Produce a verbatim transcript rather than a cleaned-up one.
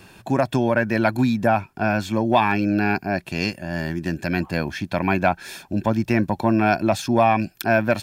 curatore della guida eh, Slow Wine, eh, che eh, evidentemente è uscita ormai da un po' di tempo con la sua eh, versione